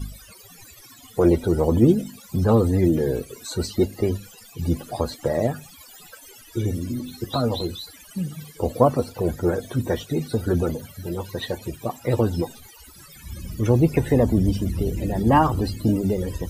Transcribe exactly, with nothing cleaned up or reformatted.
On est aujourd'hui dans une société dite prospère et c'est pas heureuse. Mmh. Pourquoi? Parce qu'on peut tout acheter sauf le bonheur. Le bonheur ne s'achète pas, heureusement. Aujourd'hui, que fait la publicité? Elle a l'art de stimuler l'incertitude.